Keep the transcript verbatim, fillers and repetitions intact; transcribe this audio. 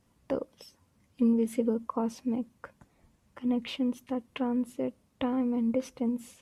Those invisible cosmic connections that transcend time and distance.